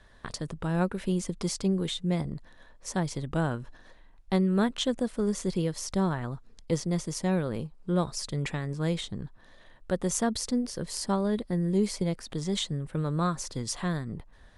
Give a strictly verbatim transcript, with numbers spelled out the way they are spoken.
of the biographies of distinguished men cited above, and much of the felicity of style is necessarily lost in translation, but the substance of solid and lucid exposition from a master's hand